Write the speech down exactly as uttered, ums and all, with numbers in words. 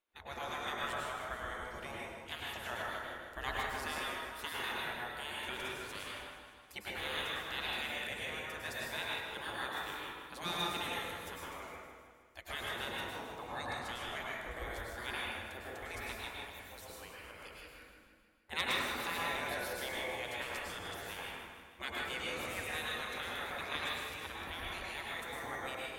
with other members of the crew, including Chemistry, Photography, Science, keeping an eye on dedicated to this event in regards to, as well as getting some of the continental, the world is on the way to propose Friday, October twenty-second, exclusively. And I'm just excited to just streaming the advancement of the Web T V event at the time, because I just had apparently every four meeting